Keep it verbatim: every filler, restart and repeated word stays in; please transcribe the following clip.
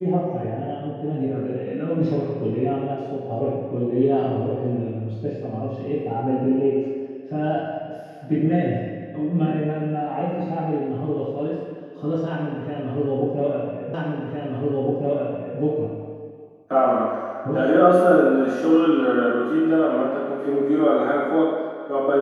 فيها اكتر. يعني انا ممكن اجي بعد ال- لو مش هروح الكليه اعمل لا الصبح، هروح الكليه او هروح المستشفى ما اعرفش ايه، فاعمل بالليل. فبدماغي ما ما ما عرفتش اعمل النهارده خالص، خلاص اعمل بتاع النهارده وبكره، اعمل بتاع النهارده وبكره بكره. فاهمك. هو ده غير اصلا ان الشغل ال- الروتين ده لما انت يكون في مدير ولا حاجه فوقك، يقعد بقى